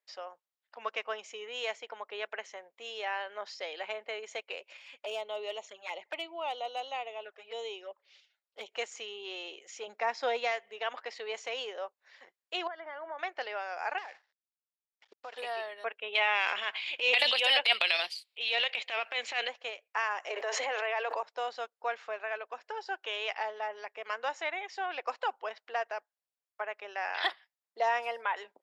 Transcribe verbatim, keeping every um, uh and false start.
Eso, como que coincidía, así como que ella presentía, no sé, la gente dice que ella no vio las señales, pero igual a la larga lo que yo digo es que si si en caso ella, digamos que se hubiese ido, igual en algún momento le iban a agarrar, porque qui Claro. porque ya ajá, eh, Era y yo cuestión de lo tiempo nomás. y yo lo que estaba pensando es que, ah, entonces el regalo costoso, ¿cuál fue el regalo costoso? Que ella- a la la que mandó a hacer eso le costó, pues, plata para que la le hagan el mal.